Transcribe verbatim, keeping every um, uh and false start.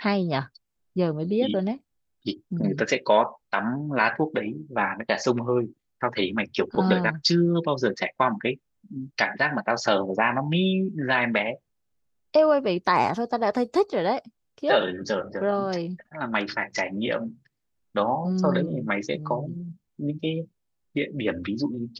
Hay nhỉ, giờ mới biết thì, luôn đấy. thì Ừ. người ta sẽ có tắm lá thuốc đấy và với cả xông hơi. Tao thấy mày kiểu cuộc đời tao Ờ. chưa bao giờ trải qua một cái cảm giác mà tao sờ vào da nó mí da em bé. Ê ơi, bị tẻ thôi ta đã thấy thích rồi đấy. Khiếp. Trời trời trời, Rồi. chắc là mày phải trải nghiệm đó. Sau đấy thì Ừ. mày sẽ Ừ. có những cái địa điểm ví dụ như